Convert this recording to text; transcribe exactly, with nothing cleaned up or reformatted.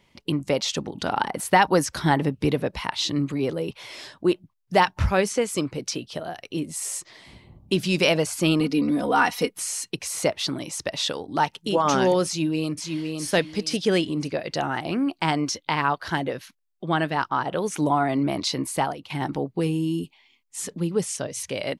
in vegetable diets. That was kind of a bit of a passion, really. We, that process in particular is, if you've ever seen it in real life, it's exceptionally special. Like it Why? draws you in, you in. So particularly indigo dyeing, and our kind of one of our idols, Lauren mentioned Sally Campbell. We we were so scared